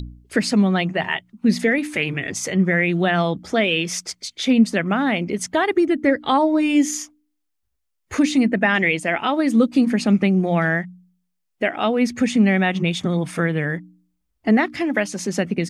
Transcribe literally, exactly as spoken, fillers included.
for someone like that, who's very famous and very well placed, to change their mind, it's got to be that they're always pushing at the boundaries. They're always looking for something more. They're always pushing their imagination a little further. And that kind of restlessness, I think, is